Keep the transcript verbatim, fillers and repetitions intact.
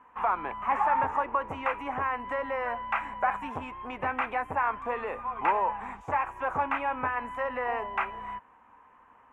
فهمه هشم بخوای با دیودی هندله وقتی هیت میدم میگن سمپله و شخص بخوای میان منزله